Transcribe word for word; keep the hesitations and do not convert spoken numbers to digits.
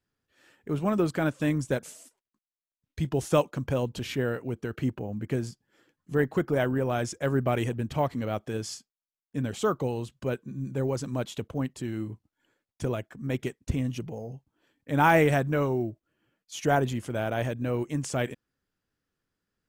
it was one of those kind of things that f people felt compelled to share it with their people, because very quickly I realized everybody had been talking about this in their circles, but there wasn't much to point to to like make it tangible. And I had no strategy for that. I had no insight